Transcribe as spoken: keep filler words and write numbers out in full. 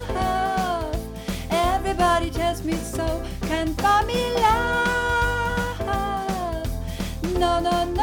Everybody tells me so, can't buy me love. No, no, no.